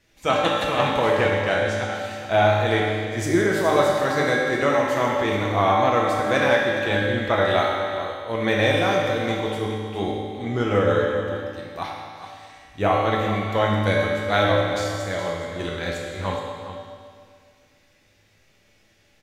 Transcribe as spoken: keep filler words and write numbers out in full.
Trump-oikeudenkäynnissä. Äh, eli siis Yhdysvalloissa presidentti Donald Trumpin äh, mahdollisten Venäjä-kytkien ympärillä on meneillään niin kutsuttu Mueller-tutkinta. Ja ainakin toimittajat päivässä se on ilmeisesti ihan